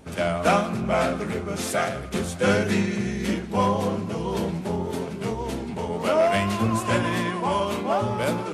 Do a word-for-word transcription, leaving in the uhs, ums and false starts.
Down, down by the riverside, it's steady, it won't no more, no more. Well, it ain't steady, it won't more.